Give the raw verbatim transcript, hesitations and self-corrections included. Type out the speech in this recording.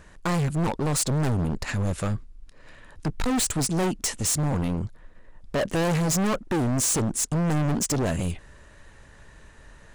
I have not lost a moment, however. The post was late this morning, but there has not been since a moment's delay.